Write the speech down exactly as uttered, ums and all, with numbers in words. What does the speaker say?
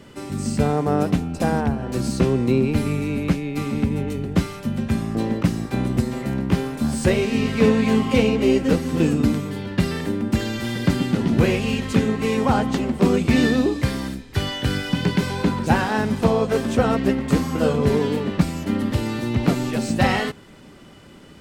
Summertime is so near. Savior, you gave me the flu, the way to be watching for you. Time for the trumpet to blow.